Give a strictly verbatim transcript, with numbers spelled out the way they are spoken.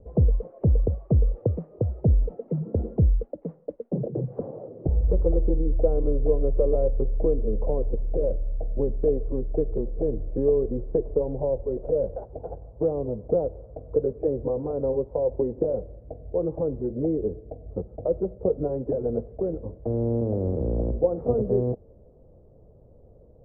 Take a look at these diamonds, wrong as a life is squinting, can't just stare. With babe through thick and thin, she already fixed, so I'm halfway there. Brown and black, could've changed my mind, I was halfway there. one hundred meters, I just put nine gal in a sprinter. one hundred